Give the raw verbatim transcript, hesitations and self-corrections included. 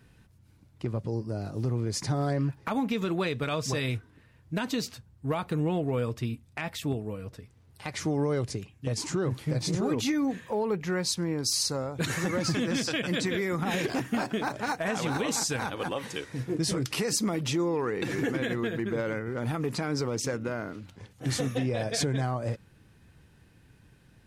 give up a, uh, a little of his time. I won't give it away, but I'll what? say not just rock and roll royalty, actual royalty. Actual royalty. That's true. That's true. Would you all address me as sir for the rest of this interview? As you wish, sir. I would love to. This would kiss my jewelry. Maybe it would be better. And how many times have I said that? This would be uh, so now. Uh,